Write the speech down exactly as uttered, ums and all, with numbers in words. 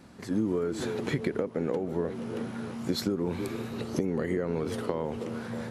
To do was pick it up and over this little thing right here. I don't know what it's called.